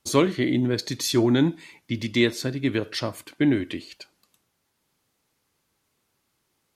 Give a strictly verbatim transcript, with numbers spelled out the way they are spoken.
solche Investitionen, die die derzeitige Wirtschaft benötigt.